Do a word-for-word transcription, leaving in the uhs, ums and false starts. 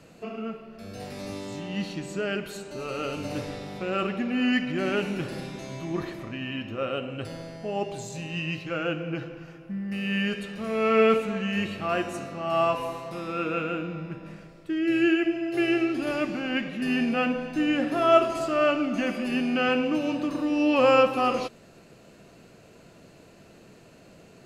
Sich selbsten vergnügen durch Frieden obsiegen mit Höflichkeitswaffen, die milde beginnen, die Herzen gewinnen und Ruhe verschaffen.